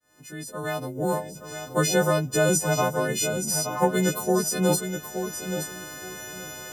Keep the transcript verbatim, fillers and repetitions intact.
Around the world, where Chevron does have operations, helping the courts and helping the courts and